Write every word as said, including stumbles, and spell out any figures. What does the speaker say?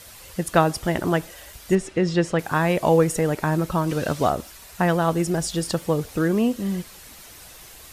It's God's plan. I'm like, this is just like, I always say, like, I'm a conduit of love. I allow these messages to flow through me. Mm.